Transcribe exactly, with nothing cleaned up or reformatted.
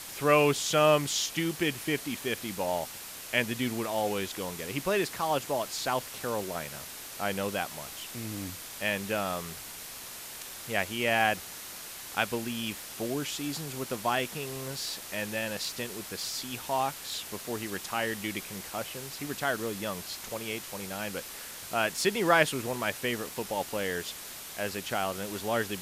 throw some stupid fifty fifty ball, and the dude would always go and get it. He played his college ball at South Carolina. I know that much. Mm-hmm. And, um, yeah, he had, I believe, four seasons with the Vikings and then a stint with the Seahawks before he retired due to concussions. He retired really young, twenty-eight, twenty-nine. But uh, Sidney Rice was one of my favorite football players as a child, and it was largely